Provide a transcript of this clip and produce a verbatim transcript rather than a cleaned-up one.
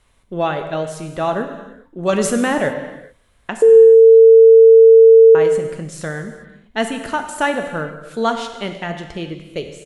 Why, Elsie, daughter, what is the matter? asked eyes in concern, as he caught sight of her flushed and agitated face.